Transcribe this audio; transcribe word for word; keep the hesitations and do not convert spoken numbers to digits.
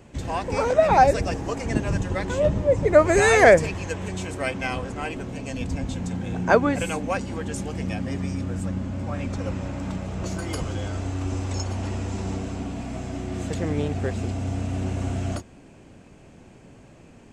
Talking, and he's like, like looking in another direction. I'm looking over the there. Guy taking the pictures right now is not even paying any attention to me. I was. I don't know what you were just looking at. Maybe he was like pointing to the tree over there. Such a mean person.